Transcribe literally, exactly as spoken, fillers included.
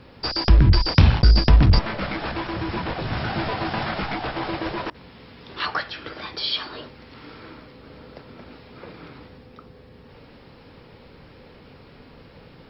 How could you do that to Shelley?